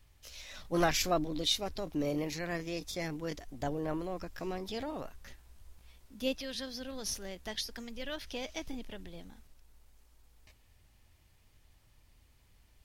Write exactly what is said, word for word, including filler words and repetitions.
У нашего будущего топ-менеджера ведь будет довольно много командировок. Дети уже взрослые, так что командировки – это не проблема.